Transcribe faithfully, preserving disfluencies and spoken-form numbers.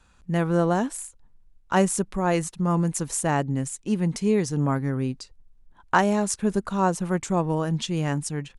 Nevertheless, I surprised moments of sadness, even tears in Marguerite. I asked her the cause of her trouble, and she answered,